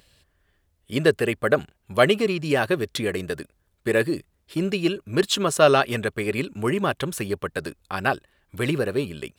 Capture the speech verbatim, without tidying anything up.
இந்த திரைப்படம் வணிக ரீதியாக வெற்றியடைந்தது, பிறகு ஹிந்தியில் மிர்ச் மசாலா என்ற பெயரில் மொழிமாற்றம் செய்யப்பட்டது, ஆனால் வெளிவரவே இல்லை.